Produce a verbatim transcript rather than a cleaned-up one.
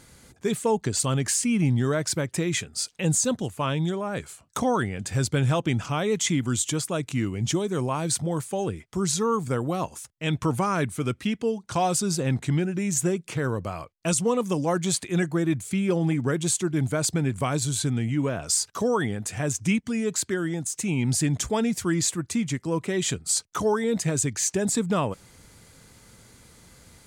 They focus on exceeding your expectations and simplifying your life. Corient has been helping high achievers just like you enjoy their lives more fully, preserve their wealth, and provide for the people, causes, and communities they care about. As one of the largest integrated fee-only registered investment advisors in the U S, Corient has deeply experienced teams in twenty-three strategic locations. Corient has extensive knowledge.